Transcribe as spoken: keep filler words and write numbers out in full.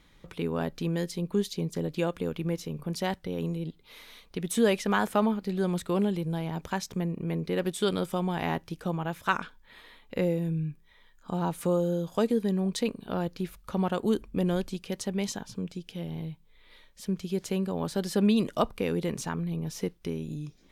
oplever, at de er med til en gudstjeneste, eller de oplever, at de er med til en koncert. Det er egentlig, det betyder ikke så meget for mig, det lyder måske underligt, når jeg er præst, men, men det, der betyder noget for mig, er, at de kommer derfra, øh, og har fået rykket ved nogle ting, og at de kommer derud med noget, de kan tage med sig, som de kan, som de kan tænke over. Så er det så min opgave i den sammenhæng at sætte det i,